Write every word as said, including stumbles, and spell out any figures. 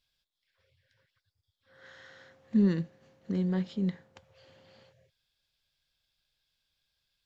Mm, me imagino.